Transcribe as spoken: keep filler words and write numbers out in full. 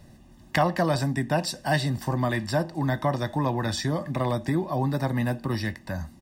Cal que les entitats hagin formalitzat un acord de col·laboració relatiu a un determinat projecte.